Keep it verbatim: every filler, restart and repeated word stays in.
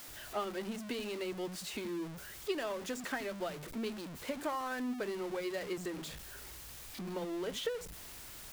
Um, and he's being enabled to, you know, just kind of like maybe pick on, but in a way that isn't malicious.